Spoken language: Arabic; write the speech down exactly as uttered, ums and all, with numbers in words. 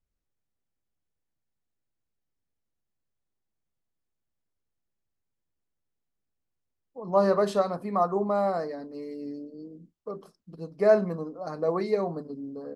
والله يا باشا انا في معلومه يعني بتتقال من الاهلاويه ومن